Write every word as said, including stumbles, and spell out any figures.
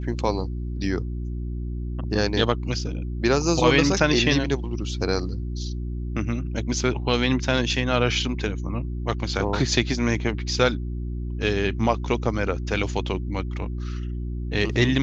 yapayım falan diyor. Yani ya bak mesela biraz da zorlasak elli şeyini... bine buluruz herhalde. Hı hı. Bak mesela Huawei'nin bir tane şeyini araştırdım telefonu. Bak mesela tamam. kırk sekiz megapiksel e, makro kamera, telefoto makro. E, elli